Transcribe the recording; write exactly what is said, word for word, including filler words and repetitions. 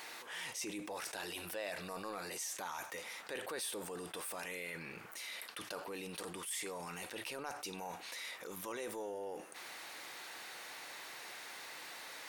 si riporta all'inverno, non all'estate. Per questo ho voluto fare tutta quell'introduzione, perché un attimo volevo